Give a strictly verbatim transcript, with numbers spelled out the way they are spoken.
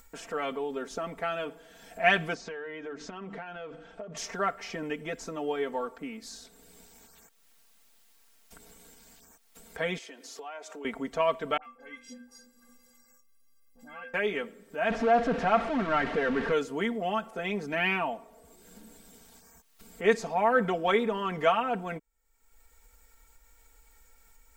struggle, there's some kind of adversary, there's some kind of obstruction that gets in the way of our peace. Patience. Last week we talked about patience. Now, I tell you, that's that's a tough one right there because we want things now. It's hard to wait on God when